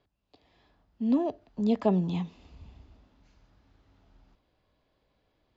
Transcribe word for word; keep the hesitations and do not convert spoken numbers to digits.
ну не ко мне